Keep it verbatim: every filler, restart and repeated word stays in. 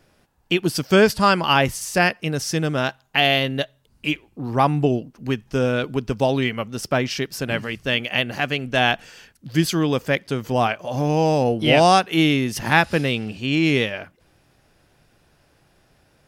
It was the first time I sat in a cinema and it rumbled with the with the volume of the spaceships and everything, and having that visceral effect of like, oh, yeah. what is happening here?